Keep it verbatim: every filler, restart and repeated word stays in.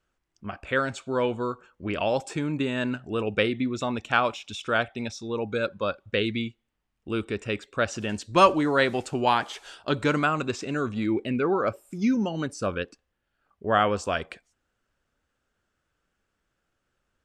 My parents were over. We all tuned in. Little baby was on the couch distracting us a little bit, but baby Luka takes precedence. But we were able to watch a good amount of this interview, and there were a few moments of it where I was like,